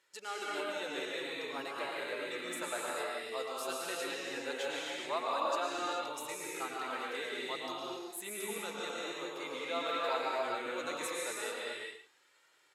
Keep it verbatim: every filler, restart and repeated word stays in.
ಅಂಜನಾಳು ನದಿಯ ಮೇಲೆ ಒಂದು ಅಣೆಕಟ್ಟೆಯನ್ನು ನಿರ್ಮಿಸಲಾಗಿದೆ. ಅದು ಸಟ್ಲೆಜ್ ನದಿಯ ದಕ್ಷಿಣಕ್ಕಿರುವ ಪಂಜಾಬ್ ಮತ್ತು ಸಿಂಧ್ ಪ್ರಾಂತ್ಯಗಳಿಗೆ ಮತ್ತು ಸಿಂಧೂ ನದಿಯ ಪೂರ್ವಕ್ಕೆ ನೀರಾವರಿ ಕಾಲುವೆಗಳನ್ನು ಒದಗಿಸುತ್ತದೆ.